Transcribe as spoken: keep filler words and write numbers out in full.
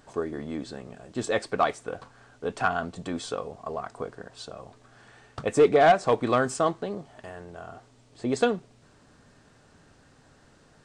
for you're using. It just expedites the, the time to do so a lot quicker. So that's it, guys. Hope you learned something, and uh, see you soon.